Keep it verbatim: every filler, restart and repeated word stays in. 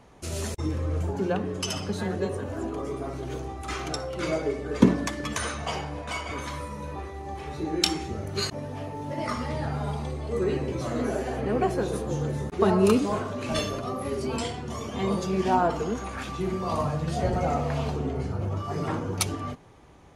तिला कशामध्ये एवढा सर पनीर and जीरा आलू